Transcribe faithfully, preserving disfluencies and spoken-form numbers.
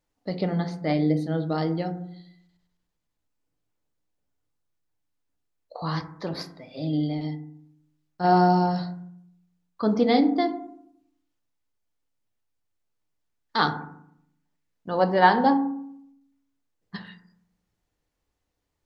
perché non ha stelle, se non sbaglio. Quattro stelle. Ah, continente? Ah, Nuova Zelanda?